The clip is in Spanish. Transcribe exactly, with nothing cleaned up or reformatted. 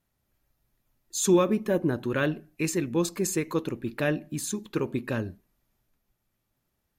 Su hábitat natural es el bosque seco tropical y subtropical.